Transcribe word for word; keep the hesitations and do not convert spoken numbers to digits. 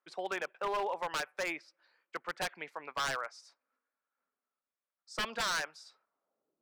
who's holding a pillow over my face to protect me from the virus. Sometimes